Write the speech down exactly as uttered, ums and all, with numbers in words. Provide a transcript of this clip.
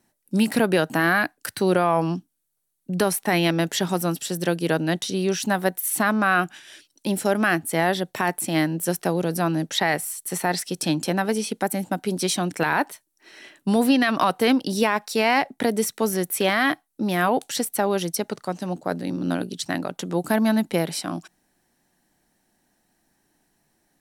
mikrobiota, którą dostajemy przechodząc przez drogi rodne, czyli już nawet sama informacja, że pacjent został urodzony przez cesarskie cięcie, nawet jeśli pacjent ma pięćdziesiąt lat, mówi nam o tym, jakie predyspozycje miał przez całe życie pod kątem układu immunologicznego. Czy był karmiony piersią,